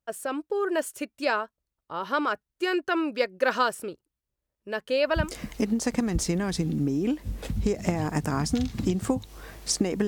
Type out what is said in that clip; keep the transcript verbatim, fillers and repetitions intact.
असम्पूर्णस्थित्या अहम् अत्यन्तं व्यग्रः अस्मि। न केवलम् Enten så kan man sende os en mail. Her er adressen info snabel